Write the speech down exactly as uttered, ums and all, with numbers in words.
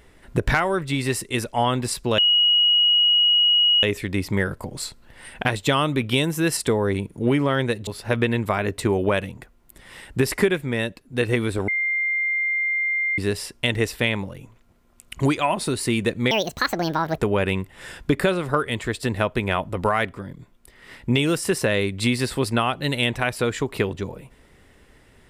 The power of Jesus is on display through these miracles. As John begins this story, we learn that Jesus have been invited to a wedding. This could have meant that he was a Jesus and his family. We also see that Mary is possibly involved with the wedding because of her interest in helping out the bridegroom. Needless to say, Jesus was not an antisocial killjoy.